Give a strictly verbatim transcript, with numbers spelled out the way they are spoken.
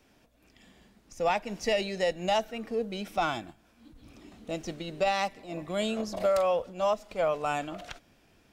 So I can tell you that nothing could be finer than to be back in Greensboro, North Carolina,